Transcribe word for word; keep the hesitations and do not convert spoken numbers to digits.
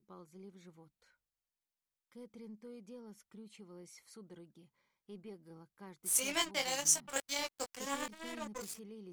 ползли в живот. Кэтрин то и дело скрючивалась в судороге и бегала каждый час. Sí, me enteré de ese proyecto, claro. Поселились